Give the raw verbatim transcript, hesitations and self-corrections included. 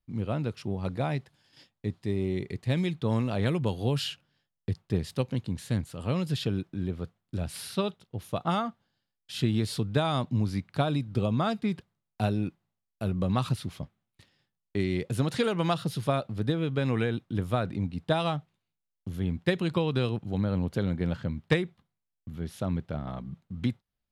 מירנדה, כשהוא הגה את, את, את המילטון, היה לו בראש את Stop Making Sense. הרעיון הזה של לבט... לעשות הופעה שיסודה מוזיקלית דרמטית על, על במה חשופה. אז זה מתחיל על במה חשופה, ודייוויד בן עולה לבד עם גיטרה, ועם טייפ ריקורדר, ואומר, אני רוצה לנגן לכם טייפ, ושם את הביט